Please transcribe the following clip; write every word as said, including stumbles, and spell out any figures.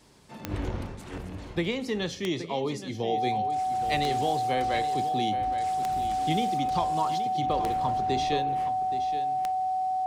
The games industry is always evolving, and it evolves very, very quickly. You need to be top-notch to keep up with the competition.